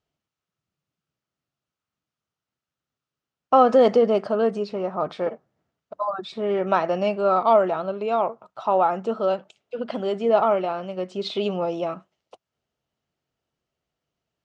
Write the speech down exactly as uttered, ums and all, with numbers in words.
哦，对对对，可乐鸡翅也好吃。然后我是买的那个奥尔良的料儿烤完就和就和肯德基的奥尔良那个鸡翅一模一样。